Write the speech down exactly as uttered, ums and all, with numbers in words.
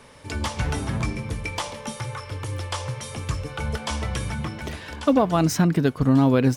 अब अफगानिस्तान के the corona virus